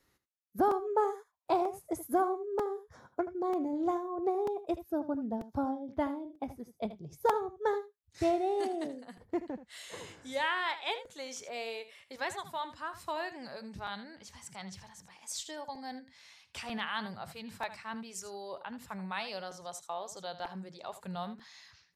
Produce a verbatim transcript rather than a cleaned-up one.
Sommer, es ist Sommer und meine Laune ist so wundervoll, denn es ist endlich Sommer. Ja, endlich, ey. Ich weiß noch, vor ein paar Folgen irgendwann, ich weiß gar nicht, war das bei Essstörungen? Keine Ahnung, auf jeden Fall kam die so Anfang Mai oder sowas raus oder da haben wir die aufgenommen.